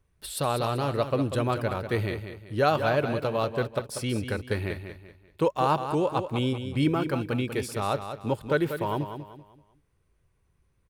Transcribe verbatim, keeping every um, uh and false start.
سالانہ رقم جمع کراتے ہیں یا غیر متواتر تقسیم کرتے ہیں تو آپ کو اپنی بیمہ کمپنی کے ساتھ مختلف فارم